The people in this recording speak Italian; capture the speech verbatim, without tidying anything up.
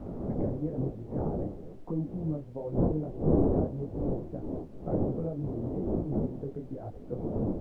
La carriera musicale continua a svolgere l'attività di operista, particolarmente in ambito pediatrico.